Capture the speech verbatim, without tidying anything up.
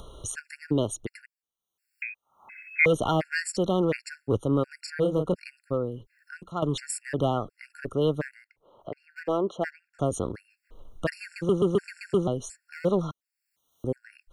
must be. Those eyes stood on with a momentary look of inquiry, unconscious no doubt, quickly averted, and on chatting pleasantly. But his voice, little